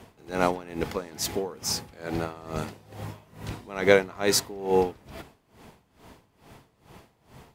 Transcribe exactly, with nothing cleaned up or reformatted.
and then I went into playing sports. And uh, when I got into high school,